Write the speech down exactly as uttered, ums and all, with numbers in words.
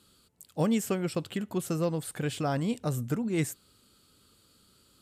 oni są już od kilku sezonów skreślani, a z drugiej strony